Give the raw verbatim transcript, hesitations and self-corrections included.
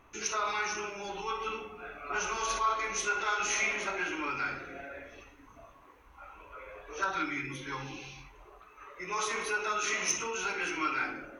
Gostar mais de um ou do outro, mas não se pode temos de tratar os filhos da mesma maneira. Já termino, senhor. E nós temos de tratar os filhos todos da mesma maneira.